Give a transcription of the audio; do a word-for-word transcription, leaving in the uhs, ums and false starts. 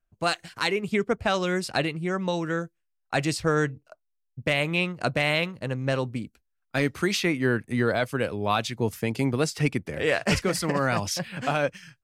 But I didn't hear propellers. I didn't hear a motor. I just heard banging, a bang, and a metal beep. I appreciate your your effort at logical thinking, but let's take it there. Yeah. Let's go somewhere else. Uh,